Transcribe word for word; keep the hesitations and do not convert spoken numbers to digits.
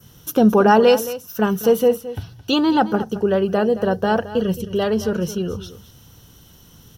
Los temporales franceses tienen la particularidad de tratar y reciclar esos residuos.